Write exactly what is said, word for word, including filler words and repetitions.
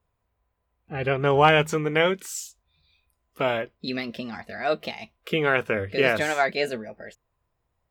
I don't know why that's in the notes, but... You meant King Arthur, okay. King Arthur, yes. Because Joan of Arc is a real person.